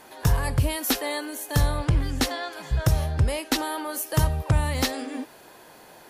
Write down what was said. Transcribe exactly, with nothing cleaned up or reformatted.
I can't stand the sound. Make mama stop crying.